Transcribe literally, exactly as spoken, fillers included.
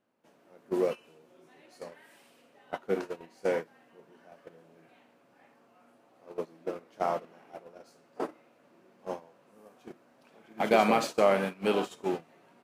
I grew up doing music, so I couldn't really say what was happening when I was a young child in my adolescence. Um, what about you? What I got my start in middle school.